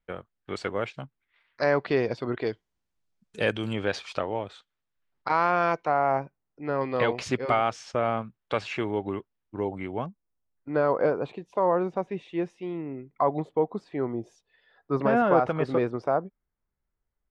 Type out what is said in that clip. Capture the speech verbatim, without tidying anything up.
Você gosta? É o quê? É sobre o quê? É do universo Star Wars. Ah, tá. Não, É o que não. se Eu passa. Tu assistiu Rogue, Rogue One? não, eu acho que de Star Wars eu só assisti assim alguns poucos filmes dos É, mais não, eu também clássicos sou. mesmo, sabe?